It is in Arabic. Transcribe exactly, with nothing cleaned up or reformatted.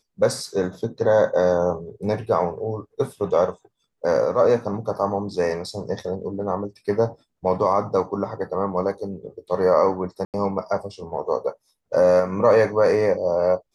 بس الفكرة آه، نرجع ونقول افرض عرفوا، آه، رأيك كان ممكن أتعامل معاهم إزاي؟ مثلا إيه، خلينا نقول إن أنا عملت كده، الموضوع عدى وكل حاجة تمام، ولكن بطريقة أو بالتانية هم قفشوا الموضوع ده. آم، رأيك بقى إيه؟ آه،